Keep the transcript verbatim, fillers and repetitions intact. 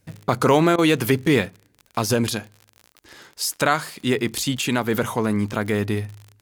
Pak Romeo jed vypije a zemře. Strach je i příčina vyvrcholení tragédie.